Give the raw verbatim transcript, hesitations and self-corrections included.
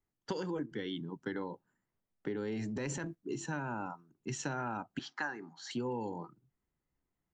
todo es golpe ahí, ¿no? Pero, pero es, da esa, esa, esa pizca de emoción.